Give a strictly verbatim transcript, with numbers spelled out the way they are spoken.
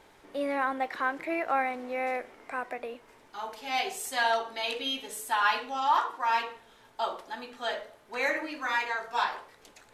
Either on the concrete or in your property. Okay, so maybe the sidewalk, right? Oh, let me put, where do we ride our bike?